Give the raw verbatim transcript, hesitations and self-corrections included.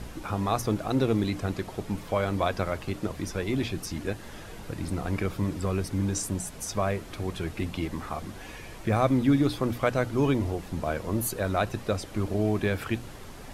Hamas und andere militante Gruppen feuern weiter Raketen auf israelische Ziele. Bei diesen Angriffen soll es mindestens zwei Tote gegeben haben. Wir haben Julius von Freytag-Loringhofen bei uns. Er leitet das Büro der Fried